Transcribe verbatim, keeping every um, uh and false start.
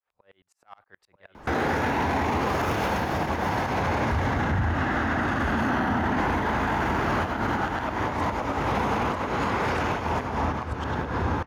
played soccer together.